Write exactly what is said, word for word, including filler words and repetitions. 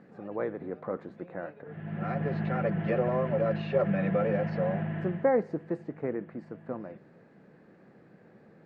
It's in the way that he approaches the character. I'm just trying to get along without shoving anybody, that's all. It's a very sophisticated piece of filmmaking.